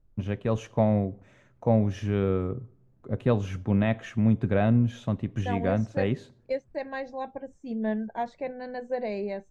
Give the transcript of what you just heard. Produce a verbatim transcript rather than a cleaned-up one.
Aqueles com, com os, eh, aqueles bonecos muito grandes, são tipo Não, gigantes, esse é é, isso? esse é mais lá para cima. Acho que é na Nazaré esse.